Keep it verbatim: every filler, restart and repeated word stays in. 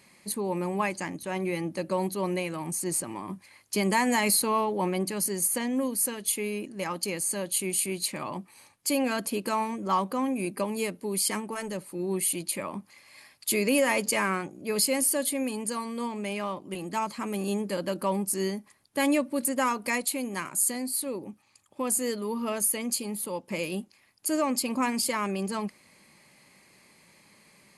出我们外展专员的工作内容是什么？简单来说，我们就是深入社区，了解社区需求，进而提供劳工与工业部相关的服务需求。举例来讲，有些社区民众若没有领到他们应得的工资，但又不知道该去哪申诉，或是如何申请索赔，这种情况下，民众